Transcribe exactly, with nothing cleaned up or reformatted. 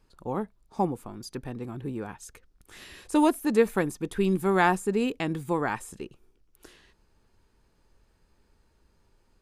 or homophones, depending on who you ask. So what's the difference between veracity and voracity?